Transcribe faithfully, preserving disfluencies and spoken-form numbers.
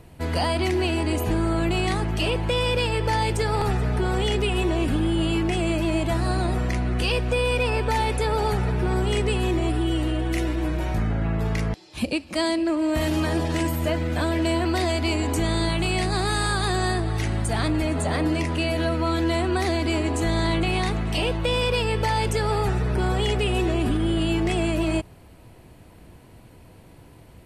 कर मेरे सोनिया के तेरे बाजो कोई भी नहीं मेरा, के तेरे बाजो कोई भी नहीं। कानू ना तू सताने मर जानिया, जान जान के रवाने मर जानिया, के तेरे बाजो कोई भी नहीं।